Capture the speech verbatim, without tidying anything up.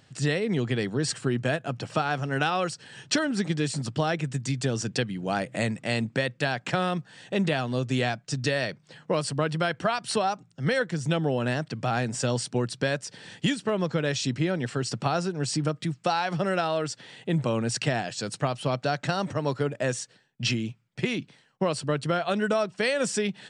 today and you'll get a risk-free bet up to five hundred dollars. Terms and conditions apply. Get the details at W Y N N bet dot com and download the app today. We're also brought to you by PropSwap, America's number one app to buy and sell sports bets. Use promo code S G P on your first deposit and receive up to five hundred dollars in bonus cash. That's prop swap dot com, promo code S G P. We're also brought to you by Underdog Fantasy.